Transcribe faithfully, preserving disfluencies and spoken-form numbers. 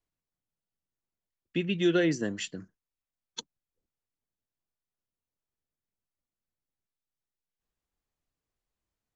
Bir videoda izlemiştim.